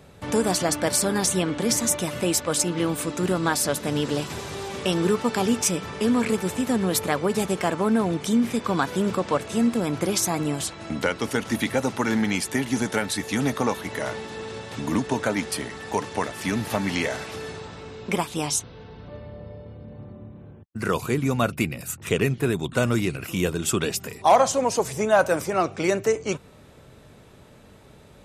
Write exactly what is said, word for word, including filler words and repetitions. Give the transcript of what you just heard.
Todas las personas y empresas que hacéis posible un futuro más sostenible. En Grupo Caliche hemos reducido nuestra huella de carbono un quince coma cinco por ciento en tres años. Dato certificado por el Ministerio de Transición Ecológica. Grupo Caliche, corporación familiar. Gracias. Rogelio Martínez, gerente de Butano y Energía del Sureste. Ahora somos oficina de atención al cliente y